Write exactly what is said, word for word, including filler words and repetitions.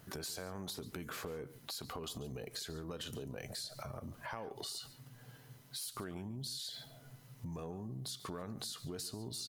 the sounds that Bigfoot supposedly makes or allegedly makes. Um, howls, screams, moans, grunts, whistles.